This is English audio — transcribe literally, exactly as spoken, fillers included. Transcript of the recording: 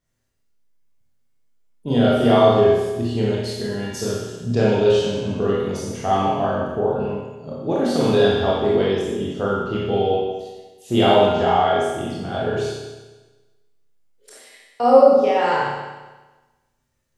You know, theology of the human experience of demolition and brokenness and trauma are important. Uh, What are some of the unhealthy ways that you've heard people theologize these matters?